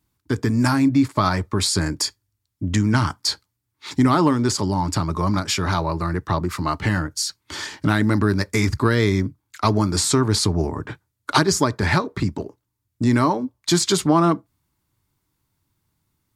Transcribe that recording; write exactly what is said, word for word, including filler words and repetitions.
that the ninety-five percent do not. You know, I learned this a long time ago. I'm not sure how I learned it, probably from my parents. And I remember in the eighth grade, I won the service award. I just like to help people, you know, just, just want to